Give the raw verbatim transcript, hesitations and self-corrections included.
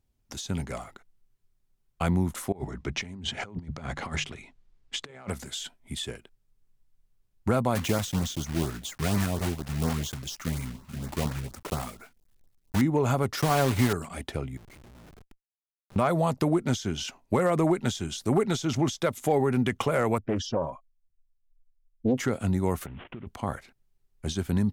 the synagogue. I moved forward, but James held me back harshly. "Stay out of this," he said. Rabbi Jasonus's words rang out over the noise of the stream and the grumbling of the crowd. "We will have a trial here, I tell you. And I want the witnesses. Where are the witnesses? The witnesses will step forward and declare what they saw." Mitra and the orphan stood apart, as if an